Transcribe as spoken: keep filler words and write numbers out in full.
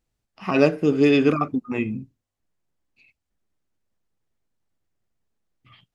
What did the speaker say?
حاجات غير غير عقلانية.